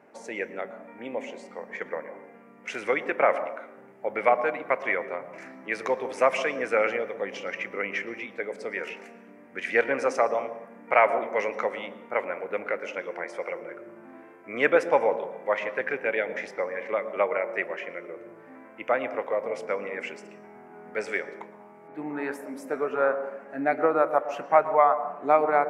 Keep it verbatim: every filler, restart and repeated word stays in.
Wszyscy jednak mimo wszystko się bronią. Przyzwoity prawnik, obywatel i patriota jest gotów zawsze i niezależnie od okoliczności bronić ludzi i tego, w co wierzy. Być wiernym zasadom, prawu i porządkowi prawnemu demokratycznego państwa prawnego. Nie bez powodu właśnie te kryteria musi spełniać laureat tej właśnie nagrody. I pani prokurator spełnia je wszystkie, bez wyjątku. Dumny jestem z tego, że nagroda ta przypadła laureatowi.